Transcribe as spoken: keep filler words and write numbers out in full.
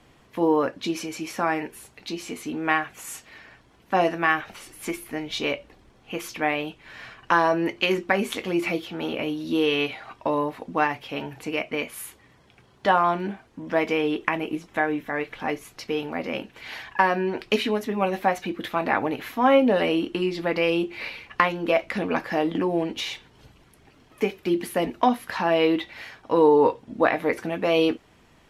for G C S E Science, G C S E Maths, Further Maths, Citizenship, History. Um, it has basically taken me a year of working to get this done, ready, and it is very, very close to being ready. Um, if you want to be one of the first people to find out when it finally is ready and get kind of like a launch fifty percent off code or whatever it's going to be,